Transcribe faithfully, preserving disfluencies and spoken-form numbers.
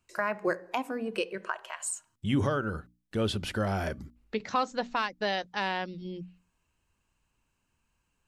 Subscribe wherever you get your podcasts. You heard her. Go subscribe. Because of the fact that um,